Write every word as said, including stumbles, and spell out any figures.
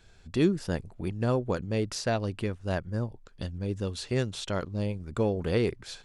do think we know what made Sally give that milk and made those hens start laying the gold eggs.